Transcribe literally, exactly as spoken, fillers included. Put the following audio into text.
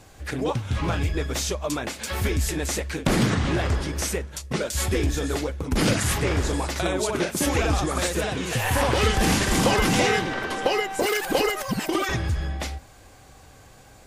What? Man, it never shot a man face in a second. Like you said, blood stains on the weapon, blood stains on my clothes, uh, blood stains when I'm stepping. Hold it, hold it, hold it, hold it, hold it, hold it.